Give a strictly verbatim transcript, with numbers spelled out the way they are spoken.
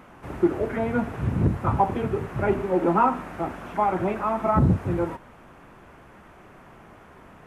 kunnen opnemen. Nou, afdelen de prijzing over Den Haag. Nou, zwaar geen aanvraag. En dan